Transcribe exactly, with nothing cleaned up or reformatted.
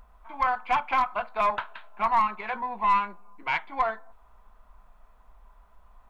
To work, chop chop, let's go. Come on, get a move on. You're back to work.